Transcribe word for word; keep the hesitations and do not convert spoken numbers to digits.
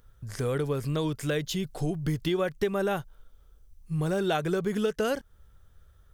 जड वजनं उचलायची खूप भीती वाटते मला. मला लागलं बिगलं तर?